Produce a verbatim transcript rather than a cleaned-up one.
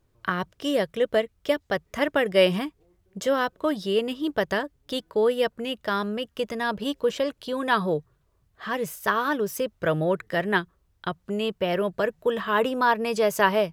आपकी अक्ल पर क्या पत्थर पड़ गए हैं जो आपको ये नहीं पता कि कोई अपने काम में कितना भी कुशल क्यों न हो, हर साल उसे प्रमोट करना अपने पैरों पर कुल्हाड़ी मारने जैसा है।